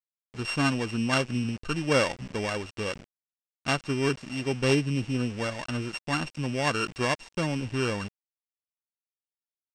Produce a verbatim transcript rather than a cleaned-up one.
The sun was enlivening me pretty well, though I was good. Afterwards, the eagle bathed in the healing well, and as it splashed in the water, it dropped stone to hero and